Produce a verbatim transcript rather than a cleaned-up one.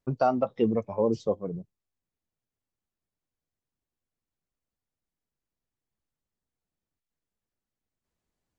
انت عندك خبره في حوار السفر ده؟